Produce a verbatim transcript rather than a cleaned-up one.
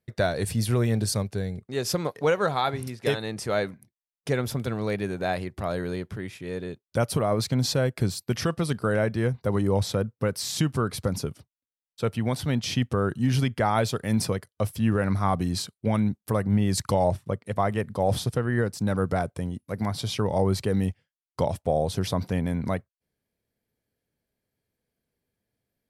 like that. If he's really into something, yeah, some whatever hobby he's gotten it, into, I get him something related to that. He'd probably really appreciate it. That's what I was gonna say, because the trip is a great idea. That what you all said, but it's super expensive. So if you want something cheaper, usually guys are into like a few random hobbies. One for like me is golf. Like if I get golf stuff every year, it's never a bad thing. Like my sister will always get me golf balls or something, and like